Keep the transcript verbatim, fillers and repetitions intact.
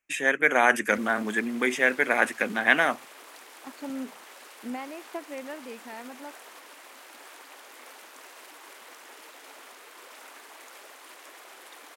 शहर पे राज करना है मुझे, मुंबई शहर पे राज करना है ना। अच्छा म- मैंने इसका ट्रेलर देखा है, मतलब